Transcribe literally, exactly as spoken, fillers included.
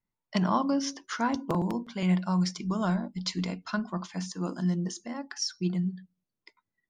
In August, Pride Bowl played at Augustibuller, a two-day punk rock festival in Lindesberg, Sweden.